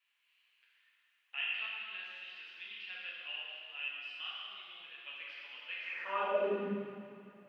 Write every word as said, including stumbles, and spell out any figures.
Einklappen lässt sich das Mini-Tablet auf ein Smartphone-Niveau mit etwa sechs Komma sechs Zoll